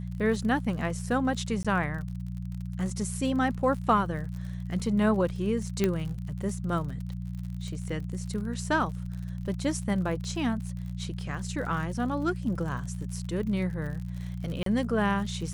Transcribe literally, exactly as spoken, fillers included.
There is nothing I so much desire as to see my poor father, and to know what he is doing at this moment." She said this to herself, but just then by chance she cast her eyes on a looking-glass that stood near her, and in the glass she